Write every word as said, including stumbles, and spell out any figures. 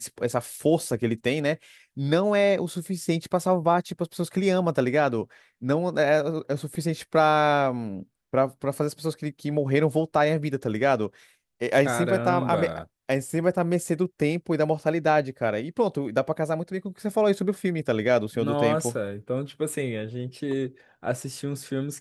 essa força que ele tem, né? Não é o suficiente pra salvar, tipo, as pessoas que ele ama, tá ligado? Não é, é o suficiente pra, pra, pra fazer as pessoas que, que morreram voltarem à vida, tá ligado? É, A gente sempre vai estar Caramba. a gente sempre vai estar à mercê do tempo e da mortalidade, cara. E pronto, dá pra casar muito bem com o que você falou aí sobre o filme, tá ligado? O Senhor do Tempo. Nossa, então, tipo assim, a gente assistiu uns filmes